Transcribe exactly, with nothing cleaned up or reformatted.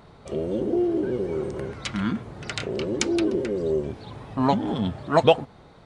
Oh. Hmm? Oh. Look. Hmm. Look. Look.